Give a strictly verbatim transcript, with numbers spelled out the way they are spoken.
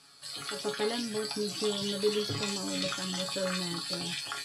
Kapapalambot, medyo mabilis kung maubos ang gasol natin.